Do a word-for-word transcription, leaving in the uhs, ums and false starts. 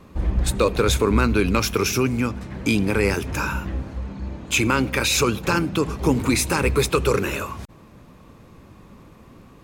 Sto trasformando il nostro sogno in realtà. Ci manca soltanto conquistare questo torneo.